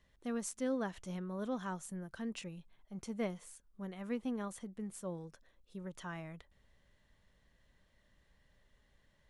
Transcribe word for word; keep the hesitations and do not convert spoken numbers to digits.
There was still left to him a little house in the country, and to this, when everything else had been sold, he retired.